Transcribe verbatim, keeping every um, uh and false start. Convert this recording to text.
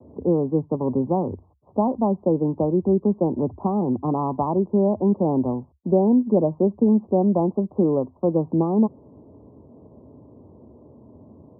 irresistible desserts. Start by saving thirty-three percent with Prime on all body care and candles. Then get a fifteen stem bunch of tulips for just nine dollars.